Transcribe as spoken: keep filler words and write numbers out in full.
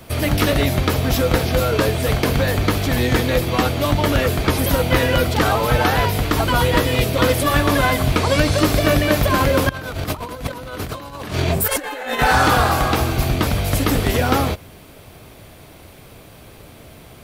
Crédit, le cheveu je les ai coupés. J'ai les lunettes droites dans mon nez. J'ai stoppé le chaos et la haine. À Paris la nuit, dans les soirées mondaines. On écoute le métal urbain. On regarde un temps. C'était bien. C'était bien.